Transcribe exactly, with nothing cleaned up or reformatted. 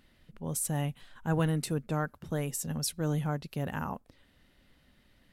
Will say, I went into a dark place and it was really hard to get out.